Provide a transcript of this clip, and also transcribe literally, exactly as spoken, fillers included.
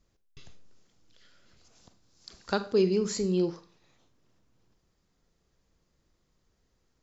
как появился нил